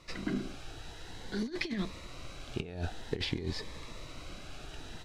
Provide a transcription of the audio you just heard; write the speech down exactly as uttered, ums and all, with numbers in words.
Look at her. Yeah, there she is.